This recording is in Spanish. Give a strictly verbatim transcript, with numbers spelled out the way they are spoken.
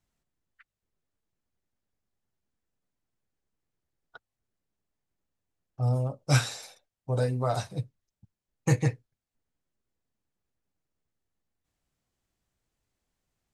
Ah, por ahí va.